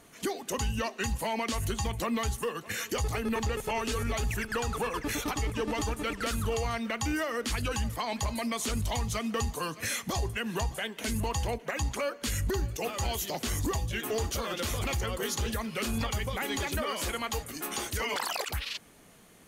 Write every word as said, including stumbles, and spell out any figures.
You to be an informer, that is not a nice work. Your time not there for your life, it don't work. And if you want to let them go under the earth, and you inform from Saint Towns and Dunkirk. Bout them rob bank and but up bank clerk. Beat up pastor, rob the old church. And I tell Christian them not big line and nurse. Say them a dopey.